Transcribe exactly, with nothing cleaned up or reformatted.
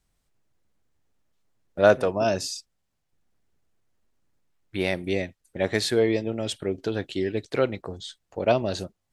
Hola Tomás, bien, bien. Mira que estuve viendo unos productos aquí electrónicos por Amazon